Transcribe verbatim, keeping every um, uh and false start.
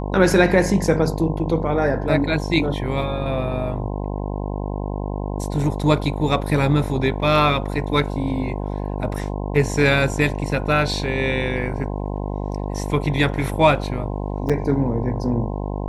Non, mais c'est la classique, ça passe tout, tout le temps par là. Il y a plein La de. classique, tu vois. C'est toujours toi qui cours après la meuf au départ, après toi qui. Après, c'est c'est elle qui s'attache et c'est c'est toi qui deviens plus froid, tu vois. Exactement, exactement.